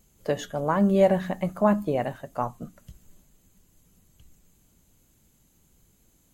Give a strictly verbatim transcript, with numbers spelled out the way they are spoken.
tusken langhierrige en koarthierrige katten.